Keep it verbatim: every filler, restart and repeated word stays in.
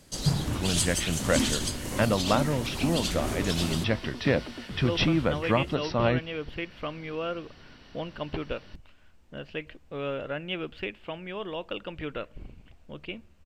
Injection pressure and a lateral swirl guide in the injector tip to so achieve a droplet size. Run your website from your own computer. That's like uh, run your website from your local computer. Okay.